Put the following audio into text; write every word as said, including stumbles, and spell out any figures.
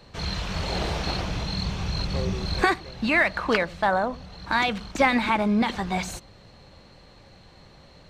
You're a queer fellow. I've done had enough of this.